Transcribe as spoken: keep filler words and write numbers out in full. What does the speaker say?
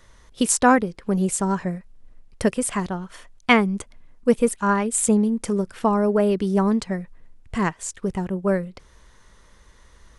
He started when he saw her, took his hat off, and, with his eyes seeming to look far away beyond her, passed without a word.